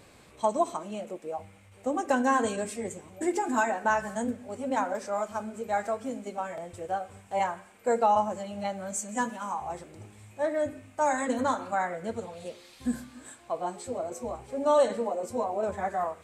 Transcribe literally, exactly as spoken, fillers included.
好多行业都不要，多么尴尬的一个事情。就是正常人吧，可能我填表的时候，他们这边招聘这帮人觉得，哎呀，个儿高好像应该能形象挺好啊什么的。但是到人领导那块儿，人家不同意，好吧，是我的错，身高也是我的错，我有啥招？